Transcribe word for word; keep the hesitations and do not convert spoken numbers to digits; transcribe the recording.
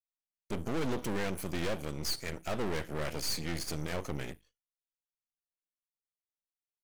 The boy looked around for the ovens and other apparatus used in alchemy.